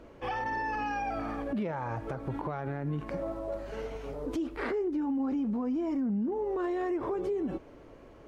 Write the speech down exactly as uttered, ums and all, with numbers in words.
Iată cu coana mică. De când i-a murit boierul, nu mai are hodină.